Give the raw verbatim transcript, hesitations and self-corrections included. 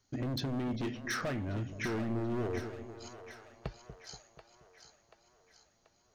Intermediate trainer during the war.